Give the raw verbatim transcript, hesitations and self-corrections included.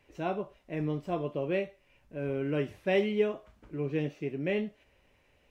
e non sabato ve eh, lo feglio, lo gensirmen,